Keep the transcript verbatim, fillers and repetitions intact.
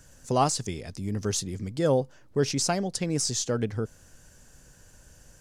philosophy at the University of McGill, where she simultaneously started her